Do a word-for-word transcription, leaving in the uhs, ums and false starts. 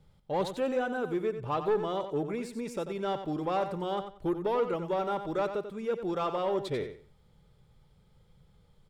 ઓસ્ટ્રેલિયાના વિવિધ ભાગોમાં ઓગણીસમી સદીના પૂર્વાર્ધમાં ફૂટબોલ રમવાના પુરાતત્વીય પુરાવાઓ છે.